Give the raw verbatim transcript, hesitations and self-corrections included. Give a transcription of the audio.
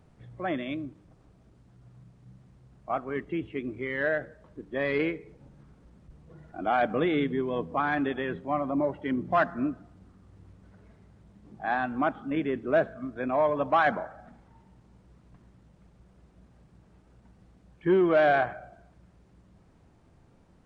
Explaining what we're teaching here today, and I believe you will find it is one of the most important and much needed lessons in all of the Bible. To uh,